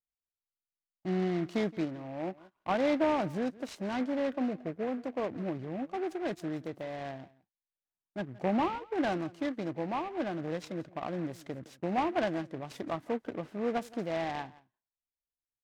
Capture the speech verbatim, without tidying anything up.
うーん、キユーピーの、あれがずっと品切れがもうここんところ、もうよんかげつぐらい続いてて、なんかごま油のキユーピーのごま油のドレッシングとかあるんですけど、私ごま油じゃなくて和し和風和風が好きで